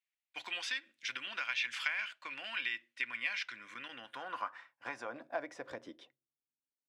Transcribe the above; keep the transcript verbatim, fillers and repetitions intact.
Pour commencer, je demande à Rachel Frère comment les témoignages que nous venons d'entendre résonnent avec sa pratique.